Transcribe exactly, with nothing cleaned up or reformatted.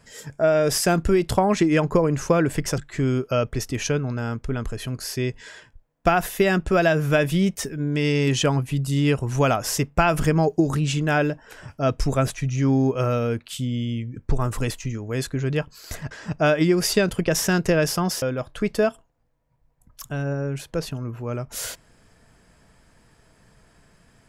Euh, c'est un peu étrange, et encore une fois, le fait que ça que euh, PlayStation, on a un peu l'impression que c'est pas fait un peu à la va-vite, mais j'ai envie de dire, voilà, c'est pas vraiment original euh, pour un studio euh, qui... pour un vrai studio, vous voyez ce que je veux dire? euh, Il y a aussi un truc assez intéressant, c'est leur Twitter. Euh, je sais pas si on le voit là.